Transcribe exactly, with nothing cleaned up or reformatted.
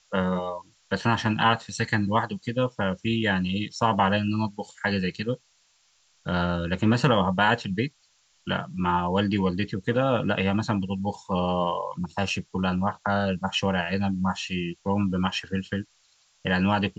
آه، بس انا عشان قاعد في سكن لوحده وكده، ففي يعني ايه صعب عليا ان انا اطبخ حاجه زي كده. آه لكن مثلا لو هبقى قاعد في البيت، لا مع والدي ووالدتي وكده، لا هي مثلا بتطبخ آه محاشي بكل انواعها، محشي ورق عنب، محشي كرنب، محشي فلفل، الانواع دي